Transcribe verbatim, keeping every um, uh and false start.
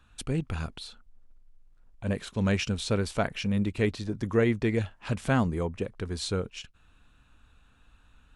Spade, perhaps? An exclamation of satisfaction indicated that the gravedigger had found the object of his search.